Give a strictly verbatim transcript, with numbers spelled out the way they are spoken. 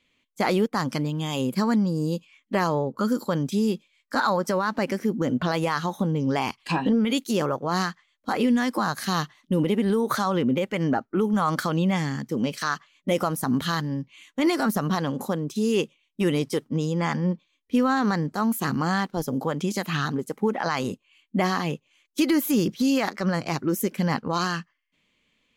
จะอายุต่างกันยังไงถ้าวันนี้เราก็คือคนที่ก็เอาจะว่าไปก็คือเหมือนภรรยาเขาคนหนึ่งแหละมันไม่ได้เกี่ยวหรอกว่าเพราะอายุน้อยกว่าค่ะหนูไม่ได้เป็นลูกเขาหรือไม่ได้เป็นแบบลูกน้องเขานี่นาถูกไหมคะในความสัมพันธ์ไม่ในความสัมพันธ์ของคนที่อยู่ในจุดนี้นั้นพี่ว่ามันต้องสามารถพอสมควรที่จะถามหรือจะพูดอะไรได้คิดดูสิพี่อะกำลังแอบรู้สึกขนาดว่า